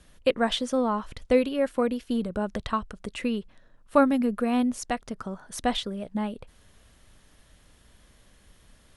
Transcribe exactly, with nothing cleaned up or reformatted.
It rushes aloft thirty or forty feet above the top of the tree, forming a grand spectacle, especially at night.